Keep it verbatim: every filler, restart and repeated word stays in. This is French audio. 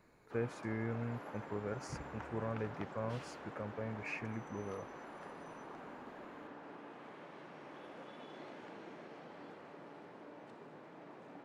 Fait sur une controverse entourant les dépenses de campagne de Shelly Glover.